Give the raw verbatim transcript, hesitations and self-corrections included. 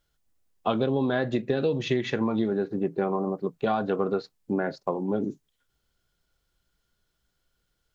अगर वो मैच जीते हैं तो अभिषेक शर्मा की वजह से जीते हैं उन्होंने, मतलब क्या जबरदस्त मैच था वो। मैं